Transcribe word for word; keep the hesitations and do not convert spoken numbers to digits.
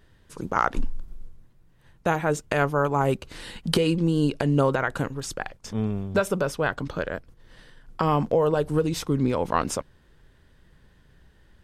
body that has ever like gave me a no that I couldn't respect. Mm. That's the best way I can put it. Um, or like really screwed me over on something.